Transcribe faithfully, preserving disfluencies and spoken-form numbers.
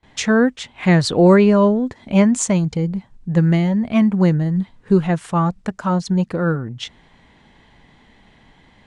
Church has aureoled and sainted the men and women who have fought the cosmic urge.